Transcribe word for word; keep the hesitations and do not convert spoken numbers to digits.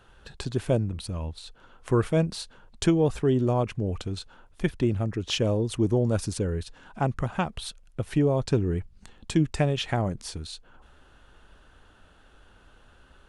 to defend themselves. For offence, two or three large mortars, fifteen hundred shells with all necessaries, and perhaps a few artillery, two ten-inch howitzers,